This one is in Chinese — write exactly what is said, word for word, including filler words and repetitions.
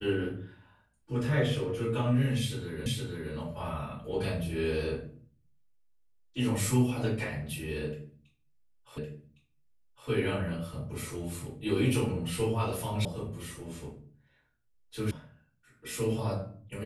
不太熟，就是刚认识的人识的人的话，我感觉一种说话的感觉会让人很不舒服，有一种说话的方式很不舒服，说话